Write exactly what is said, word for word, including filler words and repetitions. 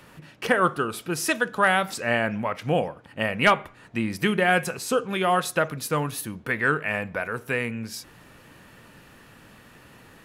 character-specific crafts, and much more. And yup, these doodads certainly are stepping stones to bigger and better things.